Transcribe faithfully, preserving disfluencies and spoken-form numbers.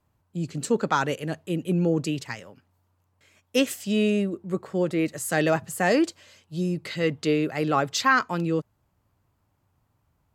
you can talk about it in, a, in, in more detail. If you recorded a solo episode, you could do a live chat on your